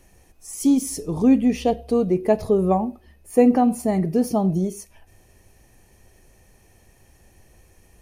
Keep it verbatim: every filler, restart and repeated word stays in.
six rue du Château des Quatre Vents, cinquante-cinq, deux cent dix